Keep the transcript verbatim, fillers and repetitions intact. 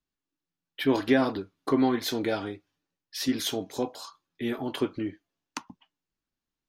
Tu regardes comment ils sont garés, s'ils sont propres et entretenus.